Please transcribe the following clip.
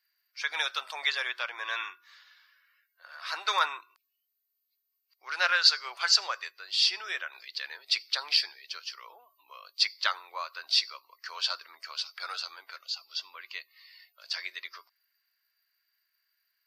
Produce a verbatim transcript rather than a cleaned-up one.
최근에 어떤 통계 자료에 따르면은 한동안 우리나라에서 그 활성화됐던 신우회라는 거 있잖아요. 직장 신우회죠, 주로. 뭐 직장과 어떤 직업, 뭐 교사들이면 교사, 변호사면 변호사, 무슨 뭐 이렇게 자기들이 그